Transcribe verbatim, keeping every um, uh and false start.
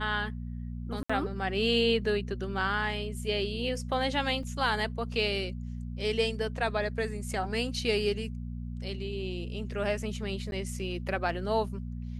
encontrar uhum. meu marido e tudo mais. E aí os planejamentos lá, né? Porque ele ainda trabalha presencialmente e aí ele, ele entrou recentemente nesse trabalho novo.